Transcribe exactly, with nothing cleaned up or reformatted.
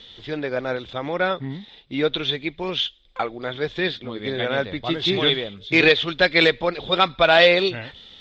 de ganar el Zamora ¿Mm? y otros equipos algunas veces lo que quieren ganar el Pichichi vale, sí, y resulta que le pone, juegan para él. ¿Eh?